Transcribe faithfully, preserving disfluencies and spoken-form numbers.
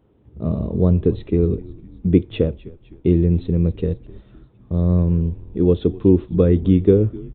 uh, Wanted Skill, Big Chat, Alien Cinema Cat. Um, it was approved by Giga